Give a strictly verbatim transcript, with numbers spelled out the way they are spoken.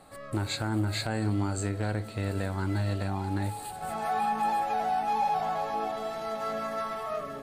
نشه نشه مازیگر که لیوانه لیوانه